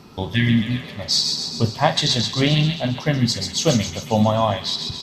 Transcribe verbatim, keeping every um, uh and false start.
With patches of green and crimson swimming before my eyes.